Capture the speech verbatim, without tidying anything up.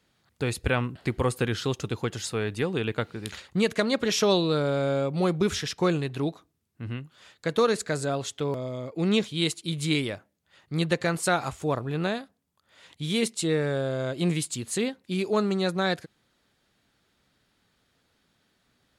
То есть прям ты просто решил, что ты хочешь свое дело, или как? Нет, ко мне пришел э, мой бывший школьный друг, угу. который сказал, что э, у них есть идея не до конца оформленная, есть э, инвестиции, и он меня знает...